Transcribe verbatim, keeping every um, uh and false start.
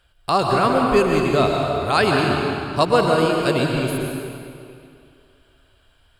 ఆ గ్రామం పేరు మీదుగా రాయిని హబర్ రాయి అని పిలుస్తారు.